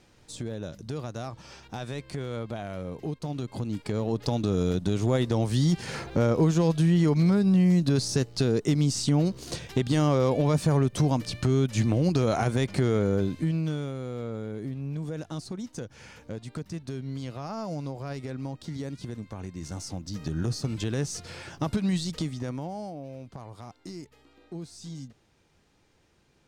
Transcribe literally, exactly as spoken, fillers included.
de Radar avec euh, bah, autant de chroniqueurs, autant de, de joie et d'envie. Euh, aujourd'hui, au menu de cette euh, émission, eh bien, euh, on va faire le tour un petit peu du monde avec euh, une, euh, une nouvelle insolite euh, du côté de Mira. On aura également Kylian qui va nous parler des incendies de Los Angeles. Un peu de musique évidemment. On parlera et aussi